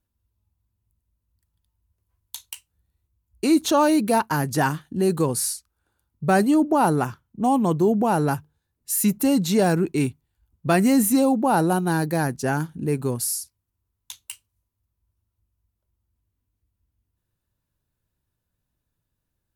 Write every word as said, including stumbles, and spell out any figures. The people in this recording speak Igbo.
Ị chọọ ịga Ajah, Lagos, banye ụgbọala n'ọnọdụ ụgbọala site G R A banyezie ụgbọala na-aga Ajah, Lagos.